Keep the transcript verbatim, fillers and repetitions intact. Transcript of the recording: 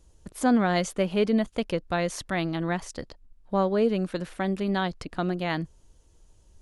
At sunrise they hid in a thicket by a spring and rested, while waiting for the friendly night to come again.